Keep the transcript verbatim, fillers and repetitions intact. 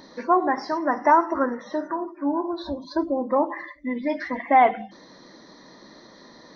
Les formations d'atteindre le second tour sont cependant jugées très faibles.